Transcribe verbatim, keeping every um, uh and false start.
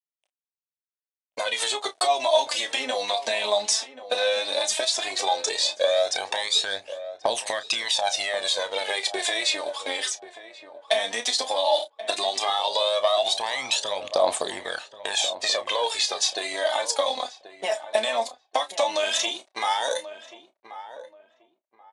Nou, die verzoeken komen ook hier binnen omdat Nederland uh, het vestigingsland is. Uh, het Europese hoofdkwartier staat hier, dus we hebben een reeks B V's hier opgericht. En dit is toch wel het land waar, alle, waar alles doorheen stroomt dan voor Uber. Dus het is ook logisch dat ze er hier uitkomen. Ja. En Nederland pakt dan de regie, maar